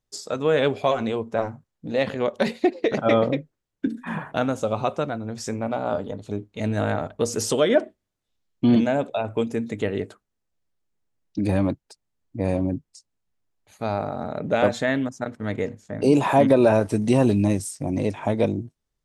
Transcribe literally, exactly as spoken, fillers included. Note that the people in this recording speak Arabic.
ادويه ايه وحقن ايه وبتاع من الاخر بقى. اه. انا صراحه انا نفسي ان انا يعني في ال- يعني أنا- بس الصغير ان امم. انا ابقى كونتنت كريتور. جامد. جامد. فده طب عشان مثلا في مجالي، ايه فاهم. الحاجة مم. اللي هتديها للناس؟ يعني ايه الحاجة